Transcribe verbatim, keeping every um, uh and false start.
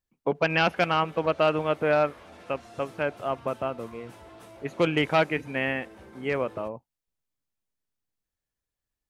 उपन्यास का नाम तो बता दूंगा तो यार, तब तब शायद आप बता दोगे। इसको लिखा किसने, ये बताओ।